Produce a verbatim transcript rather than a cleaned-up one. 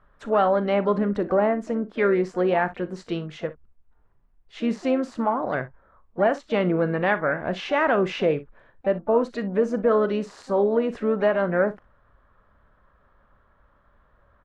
swell enabled him to glance in curiously after the steamship. She seemed smaller, less genuine than ever, a shadow shape that boasted visibility solely through that unearthly